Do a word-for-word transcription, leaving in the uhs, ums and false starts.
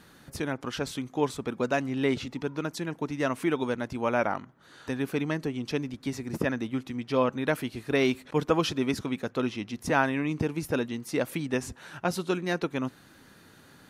al processo in corso per guadagni illeciti per donazioni al quotidiano filogovernativo Al-Ahram. In riferimento agli incendi di chiese cristiane degli ultimi giorni, Rafik Creik, portavoce dei vescovi cattolici egiziani, in un'intervista all'agenzia Fides ha sottolineato che non